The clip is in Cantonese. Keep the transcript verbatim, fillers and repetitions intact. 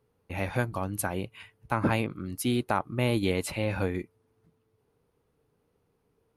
係香港仔，但係唔知搭咩野車去